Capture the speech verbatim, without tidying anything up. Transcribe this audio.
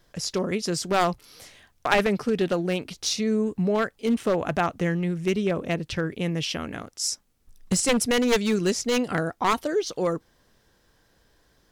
stories as well. I've included a link to more info about their new video editor in the show notes. Since many of you listening are authors or